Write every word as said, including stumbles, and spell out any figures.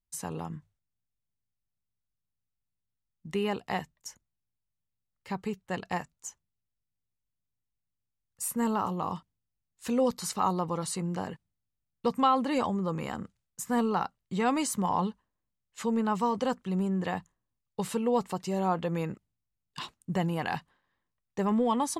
Salam. Del ett. Kapitel ett. Snälla Allah, förlåt oss för alla våra synder. Låt mig aldrig göra om dem igen. Snälla, gör mig smal, få mina vader att bli mindre och förlåt för att jag rörde min... Ja, där nere. Det var Mona som